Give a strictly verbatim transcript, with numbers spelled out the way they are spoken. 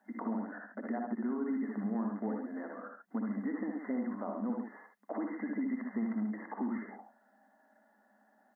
Corner. Adaptability is more important than ever. When conditions change without notice, quick strategic thinking is crucial.